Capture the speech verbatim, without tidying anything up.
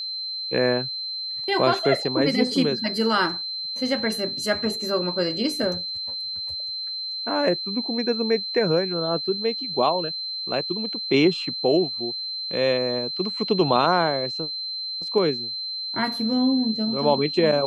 É, Meu, eu qual acho que vai será a ser mais comida isso mesmo. típica de lá? Você já percebe, já pesquisou alguma coisa disso? Ah, é tudo comida do Mediterrâneo, lá, tudo meio que igual, né? Lá é tudo muito peixe, polvo, é tudo fruto do mar, essas coisas. Ah, que bom. Então tá. Normalmente é